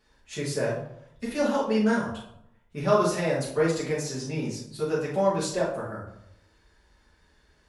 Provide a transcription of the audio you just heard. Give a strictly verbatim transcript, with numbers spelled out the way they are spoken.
she said, "if you'll help me mount." He held his hands braced against his knees so that they formed a step for her.